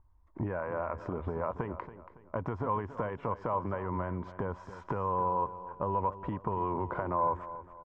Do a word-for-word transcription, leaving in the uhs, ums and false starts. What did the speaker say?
Yeah, yeah, absolutely. I think at this early stage of sales enablement, there's still a lot of people who kind of